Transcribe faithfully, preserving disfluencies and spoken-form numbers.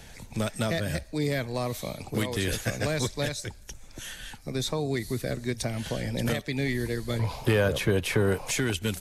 Not not had, bad. We had a lot of fun. We, we did. Had fun. Last last well, this whole week we've had a good time playing. And Happy New Year to everybody. Yeah, sure, sure, sure has been